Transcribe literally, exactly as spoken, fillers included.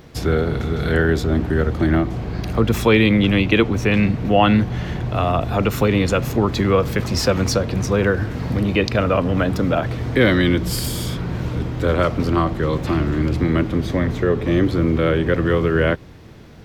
The, the areas I think we got to clean up. How deflating, you know, you get it within one. Uh, how deflating is that four to uh, fifty-seven seconds later when you get kind of that momentum back? Yeah, I mean, it's that happens in hockey all the time. I mean, there's momentum swings throughout games, and uh, you got to be able to react.